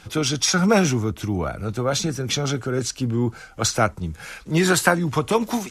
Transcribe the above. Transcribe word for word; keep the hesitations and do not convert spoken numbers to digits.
To, że trzech mężów otruła, no to właśnie ten książę Korecki był ostatnim. Nie zostawił potomków